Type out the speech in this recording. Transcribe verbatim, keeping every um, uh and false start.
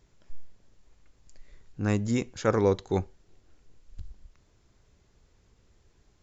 найди шарлотку